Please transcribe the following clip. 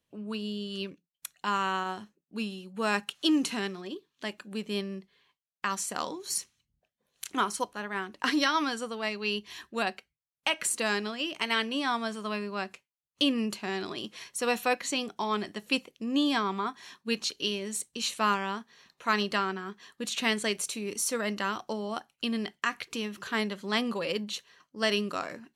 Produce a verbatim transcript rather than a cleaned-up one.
we uh, we work internally, like within ourselves. I'll swap that around. Our yamas are the way we work externally, and our niyamas are the way we work internally. So we're focusing on the fifth niyama, which is Ishvara Pranidhana, which translates to surrender, or in an active kind of language, letting go.